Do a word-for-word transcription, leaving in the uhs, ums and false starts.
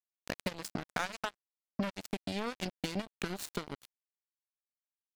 der kaldes en fejre, når vi kan give en denne dødsstød.